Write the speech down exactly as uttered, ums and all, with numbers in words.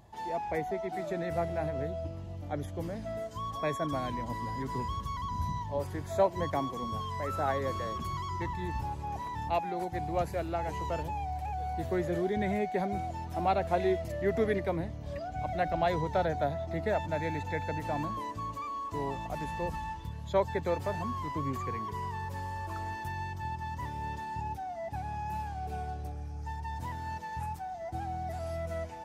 कि अब पैसे के पीछे नहीं भागना है भाई, अब इसको मैं पैसन बना लिया हूँ अपना यूट्यूब, और सिर्फ शौक में काम करूँगा, पैसा आए या जाए। क्योंकि आप लोगों की दुआ से अल्लाह का शुक्र है कि कोई ज़रूरी नहीं है कि हम हमारा खाली यूट्यूब इनकम है, अपना कमाई होता रहता है, ठीक है, अपना रियल इस्टेट का भी काम है। तो अब इसको शौक के तौर पर हम यूट्यूब यूज़ करेंगे।